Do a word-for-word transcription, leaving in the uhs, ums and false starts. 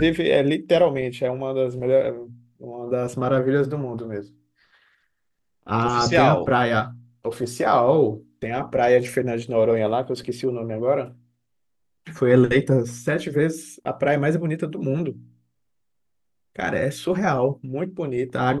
Teve, é literalmente, é uma das melhores, uma das maravilhas do mundo mesmo. Ah, tem a Oficial. praia oficial, tem a praia de Fernando de Noronha lá, que eu esqueci o nome agora. Foi eleita sete vezes a praia mais bonita do mundo. Cara, é surreal, muito bonita. A